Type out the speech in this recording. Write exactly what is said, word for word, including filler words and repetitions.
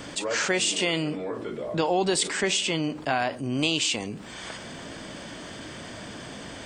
Christian, the oldest Christian uh, nation.